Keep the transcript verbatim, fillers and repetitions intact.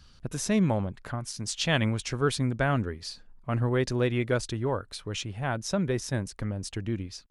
At the same moment, Constance Channing was traversing the Boundaries, on her way to Lady Augusta York's, where she had, some days since, commenced her duties.